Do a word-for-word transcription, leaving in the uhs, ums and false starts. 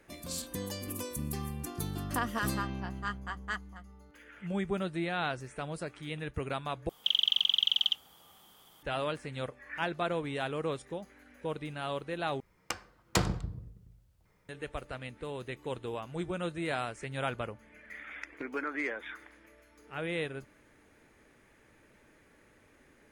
Muy buenos días, estamos aquí en el programa dado al señor Álvaro Vidal Orozco, coordinador de la del departamento de Córdoba. Muy buenos días, señor Álvaro. Muy buenos días. A ver,